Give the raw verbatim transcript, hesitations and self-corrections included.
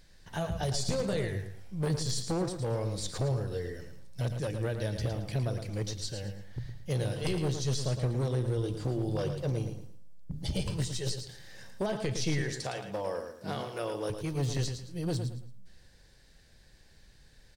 I, it's still there, but it's a sports bar on this corner there, like right downtown, kind of by the convention center. And uh, it was just like a really, really cool, like, I mean, it was just like a Cheers type bar. I don't know, like it was just, it was